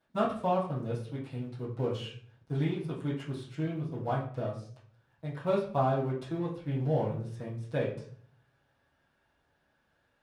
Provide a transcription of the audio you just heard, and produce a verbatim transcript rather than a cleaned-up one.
Not far from this we came to a bush, the leaves of which were strewn with a white dust, and close by were two or three more in the same state.